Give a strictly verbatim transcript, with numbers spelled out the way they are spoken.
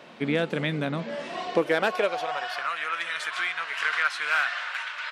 Alegría tremenda, ¿no? Porque además creo que se lo merece, ¿no? Yo lo dije en ese tuit, ¿no? Que creo que la ciudad